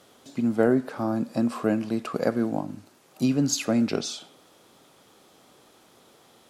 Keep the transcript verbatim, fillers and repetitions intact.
He's been very kind and friendly to everyone, even strangers.